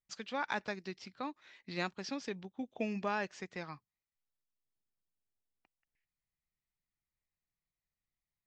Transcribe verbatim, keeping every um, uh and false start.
Parce que tu vois, Attaque de Titan, j'ai l'impression que c'est beaucoup combat, et cetera.